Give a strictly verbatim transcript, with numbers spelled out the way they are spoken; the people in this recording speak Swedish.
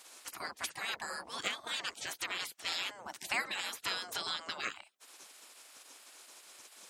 For prescriber will outline its customized plan with clear milestones along the way.